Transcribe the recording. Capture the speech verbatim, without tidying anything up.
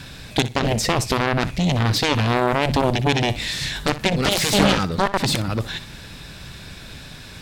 il palinsesto la mattina, la sera, è un momento di quelli attentissimi. Un affezionato, affezionato.